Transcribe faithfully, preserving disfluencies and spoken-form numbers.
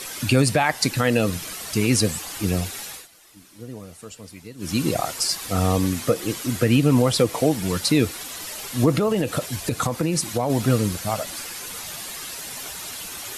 goes back to kind of days of, you know, really one of the first ones we did was Eliox, um, but it, but even more so Cold War too. We're building a, the companies while we're building the products.